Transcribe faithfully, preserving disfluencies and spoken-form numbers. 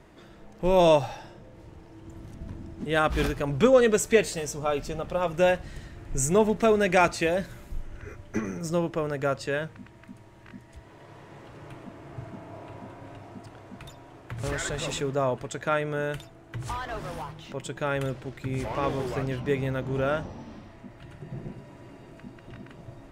O, ja pierdykam. Było niebezpiecznie, słuchajcie, naprawdę. Znowu pełne gacie. Znowu pełne gacie. Na szczęście się udało. Poczekajmy. Poczekajmy, póki Paweł tutaj nie wbiegnie na górę.